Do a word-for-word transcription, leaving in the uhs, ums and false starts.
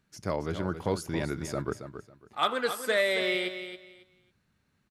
television. We're close to the end of December. I'm going to say